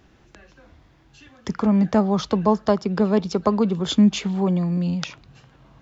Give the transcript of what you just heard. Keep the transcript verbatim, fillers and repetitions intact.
ты кроме того что болтать и говорить о погоде больше ничего не умеешь